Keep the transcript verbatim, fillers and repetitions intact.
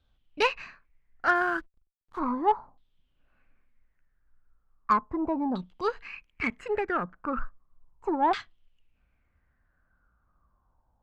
네? 아, 저요? 아픈 데는 없고 다친 데도 없고 좋아.